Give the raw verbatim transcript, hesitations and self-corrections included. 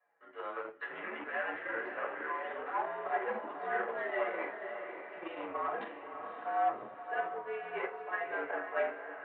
Can you explain that that's like